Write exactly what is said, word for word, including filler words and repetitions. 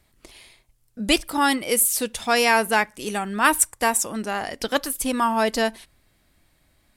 Bitcoin ist zu teuer, sagt Elon Musk. Das ist unser drittes Thema heute.